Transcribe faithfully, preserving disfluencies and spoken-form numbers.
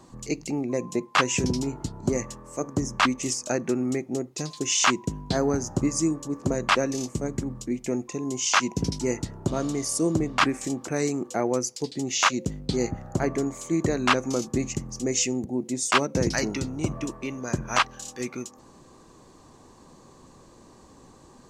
acting like they crush on me. Yeah, fuck these bitches, I don't make no time for shit. I was busy with my darling, fuck you bitch, don't tell me shit. Yeah, mommy saw me griefing, crying, I was popping shit. Yeah, I don't flee, I love my bitch, smashing good is what I do. I don't need to in my heart, beg you.